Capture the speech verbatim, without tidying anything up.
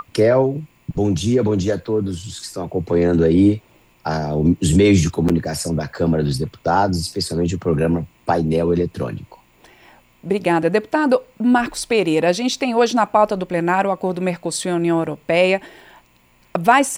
Kel, bom dia, bom dia a todos os que estão acompanhando aí a, os meios de comunicação da Câmara dos Deputados, especialmente o programa Painel Eletrônico. Obrigada. Deputado Marcos Pereira, a gente tem hoje na pauta do plenário o acordo Mercosul e União Europeia. Vai